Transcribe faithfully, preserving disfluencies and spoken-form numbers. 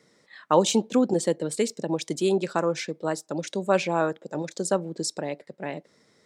А очень трудно с этого слезть, потому что деньги хорошие платят, потому что уважают, потому что зовут из проекта в проект.